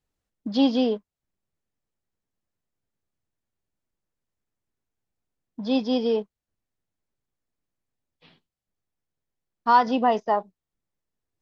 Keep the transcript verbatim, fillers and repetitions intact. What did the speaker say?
जी जी। जी जी जी। हाँ जी भाई साहब।